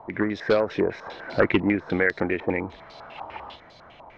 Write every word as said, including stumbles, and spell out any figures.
degrees Celsius. I could use some air conditioning.